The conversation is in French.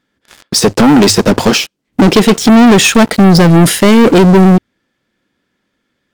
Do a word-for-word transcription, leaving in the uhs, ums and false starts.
cet angle et cette approche. Donc effectivement, le choix que nous avons fait est de